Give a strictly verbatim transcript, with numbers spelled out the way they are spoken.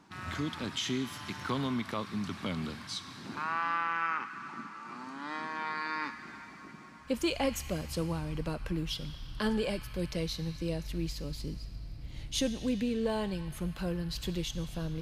could achieve economical independence. If the experts are worried about pollution and the exploitation of the Earth's resources, shouldn't we be learning from Poland's traditional family